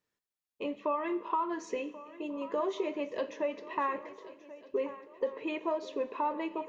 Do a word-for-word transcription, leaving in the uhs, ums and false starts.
In foreign policy, he negotiated a trade pact with the People's Republic of